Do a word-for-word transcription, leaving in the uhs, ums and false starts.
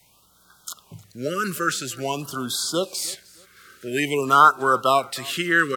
one, verses one through six. Believe it or not, we're about to hear what